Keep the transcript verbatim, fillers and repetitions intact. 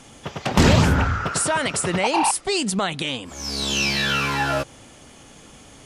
Sonic's the name, speed's my game.